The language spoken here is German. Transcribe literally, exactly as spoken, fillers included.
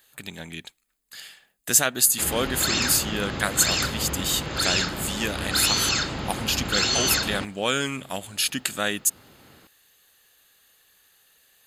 Marketing angeht. Deshalb ist die Folge für uns hier ganz arg wichtig, weil wir einfach auch ein Stück weit aufklären wollen, auch ein Stück weit